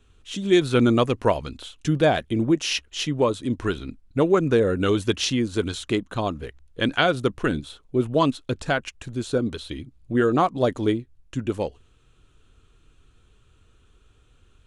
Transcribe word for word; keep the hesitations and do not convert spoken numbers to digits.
She lives in another province to that in which she was imprisoned. No one there knows that she is an escaped convict, and as the prince was once attached to this embassy, we are not likely to divulge.